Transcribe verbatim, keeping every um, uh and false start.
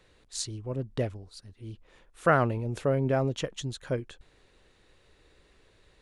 "See what a devil," said he, frowning and throwing down the Chechen's coat.